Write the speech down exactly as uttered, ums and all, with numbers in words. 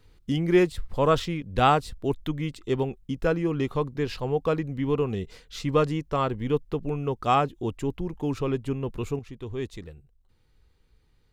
ইংরেজ, ফরাসি, Dutch, Portuguese এবং ইতালীয় লেখকদের সমকালীন বিবরণে শিবাজি তাঁর বীরত্বপূর্ণ কাজ ও চতুর কৌশলের জন্য প্রশংসিত হয়েছিলেন।